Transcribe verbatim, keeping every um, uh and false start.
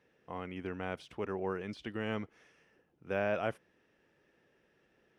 on either Mavs Twitter or Instagram that I've